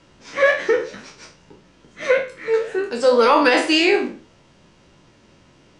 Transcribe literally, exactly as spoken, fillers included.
It's a little messy.